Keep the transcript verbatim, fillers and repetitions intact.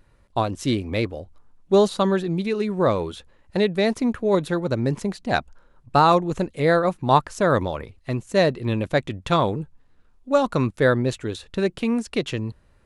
On seeing Mabel, Will Sommers immediately rose, and advancing towards her with a mincing step, bowed with an air of mock ceremony, and said in an affected tone, "Welcome, fair mistress, to the king's kitchen."